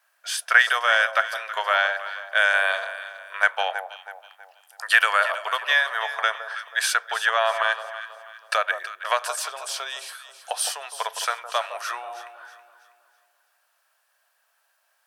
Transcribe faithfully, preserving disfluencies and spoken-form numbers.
strejdové, tatínkové eh, nebo dědové a podobně. Mimochodem, když se podíváme tady, dvacet sedm celá osm procenta mužů